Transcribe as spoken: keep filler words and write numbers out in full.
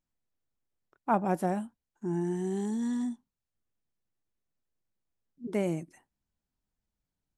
아, 맞아요? 아, 네.